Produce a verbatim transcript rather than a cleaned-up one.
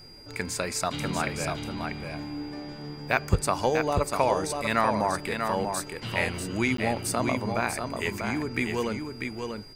can say something can like say that. Something like that. That puts a whole that lot of cars in our market, in our market, and we we want some of them back. If you would be willing.